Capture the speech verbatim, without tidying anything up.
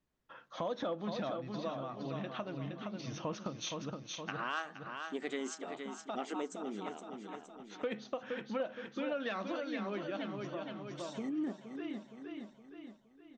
好巧不巧，你知道吗？我连他的名字一起抄上抄上抄上啊！你可真行，可真行，老师没揍你啊！所以说不是，所以说两个一模一样，一模一样，天哪！